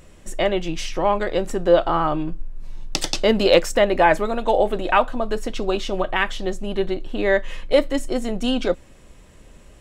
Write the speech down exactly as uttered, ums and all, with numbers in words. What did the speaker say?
this energy stronger into the um in the extended, guys. We're going to go over the outcome of the situation, what action is needed here. If this is indeed your